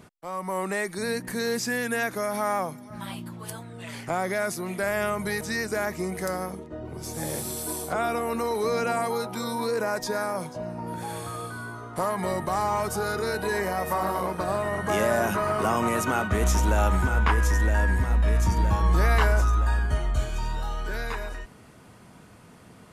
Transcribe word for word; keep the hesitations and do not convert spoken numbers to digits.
I'm on that good cushion alcohol. Mike Wilmer. I got some damn bitches I can call. What's that? I don't know what I would do without y'all. I'm a ball to the day I fall. Ball, ball, yeah, ball. Long as my bitches love me. My bitches love me. My bitches love me. Yeah.